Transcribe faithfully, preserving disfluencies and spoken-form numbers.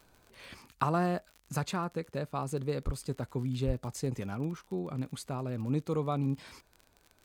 Ale začátek té fáze dvě je prostě takový, že pacient je na lůžku a neustále je monitorovaný.